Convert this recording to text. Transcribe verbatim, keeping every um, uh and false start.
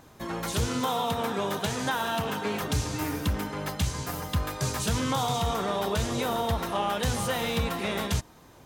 Tomorrow then I'll be with you. Tomorrow when your heart is aching.